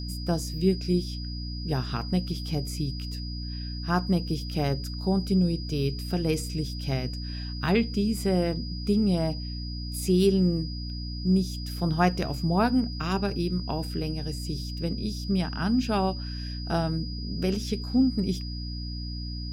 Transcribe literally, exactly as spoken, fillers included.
dass wirklich ja, Hartnäckigkeit siegt. Hartnäckigkeit, Kontinuität, Verlässlichkeit, all diese Dinge zählen nicht von heute auf morgen, aber eben auf längere Sicht. Wenn ich mir anschaue, welche Kunden ich